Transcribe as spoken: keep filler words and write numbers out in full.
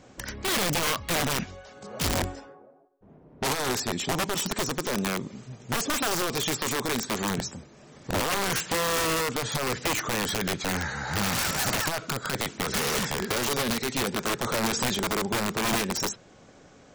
Михайло Олексійович, ну, по-перше, таке запитання. Вас можна називати чисто вже українським журналістом? Главное, что это самое, в печку не садите. Как хотите. Ожидания какие от этой эпохальной встречи, которая буквально понедельник состоялась?